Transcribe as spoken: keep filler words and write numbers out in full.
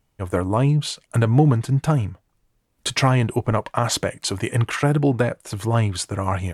of their lives and a moment in time, to try and open up aspects of the incredible depths of lives there are here.